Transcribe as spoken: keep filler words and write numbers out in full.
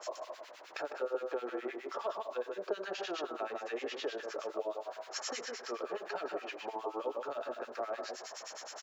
Category Internationalizations Award seeks to encourage more local enterprises